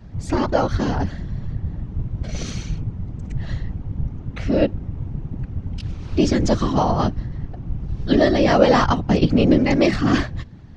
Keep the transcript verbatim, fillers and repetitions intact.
ทราบแล้วค่ะคือดิฉันจะขอเลื่อนระยะเวลาออกไปอีกนิดนึงได้ไหมคะ